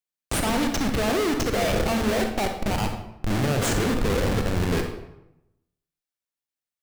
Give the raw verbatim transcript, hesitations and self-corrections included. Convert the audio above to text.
Excited to join you today on your podcast. Yes, super.